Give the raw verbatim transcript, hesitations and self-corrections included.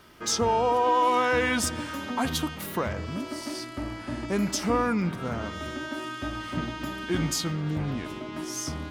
Toys! I took friends and turned them into minions.